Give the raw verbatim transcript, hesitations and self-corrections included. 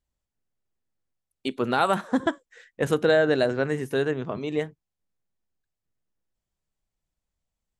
Y pues nada, es otra de las grandes historias de mi familia.